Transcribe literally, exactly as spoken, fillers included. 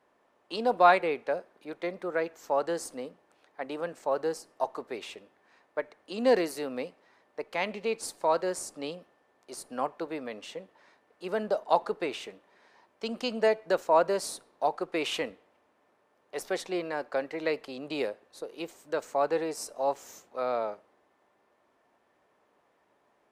In a biodata, you tend to write father's name and even father's occupation, but in a resume, the candidate's father's name is not to be mentioned, even the occupation, thinking that the father's occupation, especially in a country like India. So, if the father is of uh,